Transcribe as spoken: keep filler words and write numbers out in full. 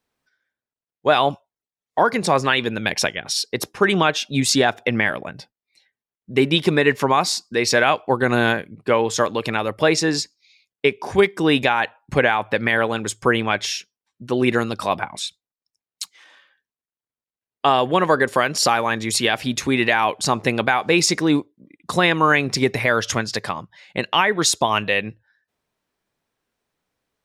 Well, Arkansas is not even the mix, I guess. It's pretty much U C F and Maryland. They decommitted from us. They said, oh, we're going to go start looking at other places. It quickly got put out that Maryland was pretty much the leader in the clubhouse. Uh, one of our good friends, Sidelines U C F, he tweeted out something about basically clamoring to get the Harris twins to come. And I responded,